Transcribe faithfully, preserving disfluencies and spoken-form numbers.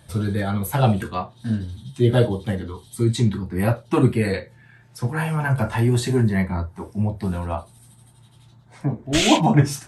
それであの、相模とか、うん、でかい子おったんやけど、そういうチームとかとやっとるけ、そこら辺はなんか対応してくるんじゃないかなって思っとんね、俺は。大暴れした。